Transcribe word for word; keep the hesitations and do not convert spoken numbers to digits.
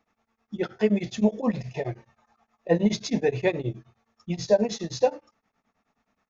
yeqqim yettmuqul-d kan, allen-is d tiberkanin, yelsa iselsa.